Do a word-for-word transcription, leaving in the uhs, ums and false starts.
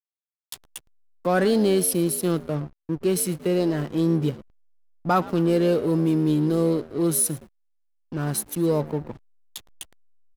Curry na-esi ísì ụtọ nke sitere na India gbakwunyere omimi na ose na stew ọkụkọ.